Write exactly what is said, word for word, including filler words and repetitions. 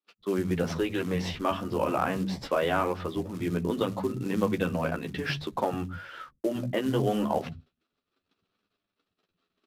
so wie wir das regelmäßig machen, so alle ein bis zwei Jahre versuchen wir mit unseren Kunden immer wieder neu an den Tisch zu kommen, um Änderungen auf